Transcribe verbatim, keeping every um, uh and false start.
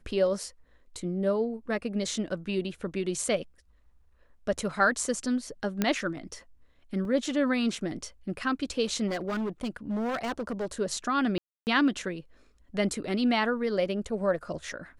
appeals to no recognition of beauty for beauty's sake, but to hard systems of measurement and rigid arrangement and computation that one would think more applicable to astronomy and geometry than to any matter relating to horticulture.